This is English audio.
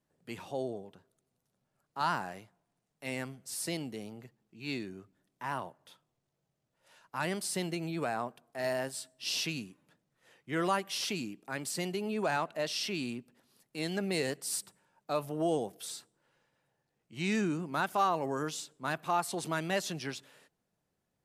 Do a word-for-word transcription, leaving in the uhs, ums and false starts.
Behold, I am sending you out. I am sending you out as sheep. You're like sheep. I'm sending you out as sheep in the midst of wolves. You, my followers, my apostles, my messengers,